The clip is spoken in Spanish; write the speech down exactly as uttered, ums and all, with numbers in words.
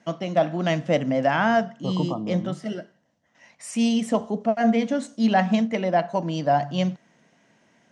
no tenga alguna enfermedad Se y ocupan de ellos. entonces la sí, se ocupan de ellos y la gente le da comida y en